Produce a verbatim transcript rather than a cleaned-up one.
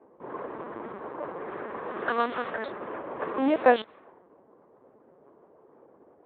А вам как кажется? Мне кажется.